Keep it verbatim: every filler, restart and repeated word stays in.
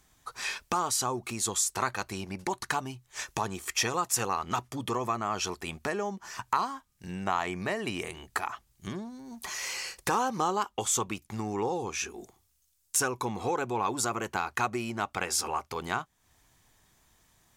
Pásavky so strakatými bodkami, pani včela celá napudrovaná žltým peľom a najmä Lienka. Hmm, tá mala osobitnú lóžu. Celkom hore bola uzavretá kabína pre Zlatoňa,